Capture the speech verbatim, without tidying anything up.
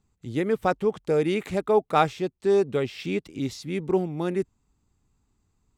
ییٚمہِ فتحُک تٲریخ ہٮ۪کو کاہ شیتھ تہٕ دُشیٖتھ عیسوی برٛونٛہہ مٲنِتھ۔